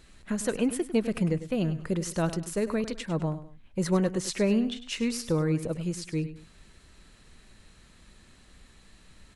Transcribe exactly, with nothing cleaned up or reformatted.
How so insignificant a thing could have started so great a trouble is one of the strange, true stories of history.